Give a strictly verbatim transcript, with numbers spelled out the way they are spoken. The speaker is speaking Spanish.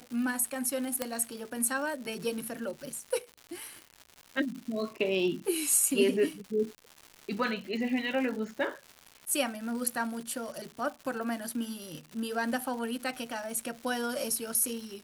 más canciones de las que yo pensaba de Jennifer López. Ok. Sí. Y, ese, y bueno, ¿y ese género le gusta? Sí, a mí me gusta mucho el pop, por lo menos mi, mi banda favorita, que cada vez que puedo es yo sí